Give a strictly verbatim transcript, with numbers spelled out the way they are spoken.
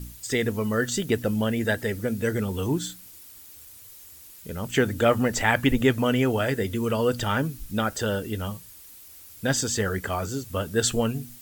state of emergency, get the money that they've they're going to lose. You know, I'm sure the government's happy to give money away. They do it all the time, not to, you know, necessary causes, but this one